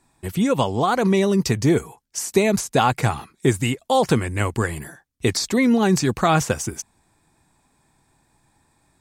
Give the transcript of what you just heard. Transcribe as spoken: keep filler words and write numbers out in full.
If you have a lot of mailing to do, Stamps dot com is the ultimate no-brainer. It streamlines your processes.